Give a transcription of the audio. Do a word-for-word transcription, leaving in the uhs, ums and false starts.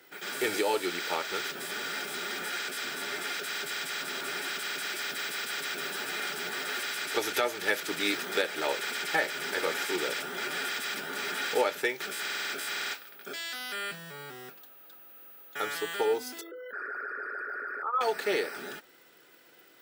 in the audio department. Because it doesn't have to be that loud. Hey, I got through that. Oh, I think I'm supposed... Ah, okay.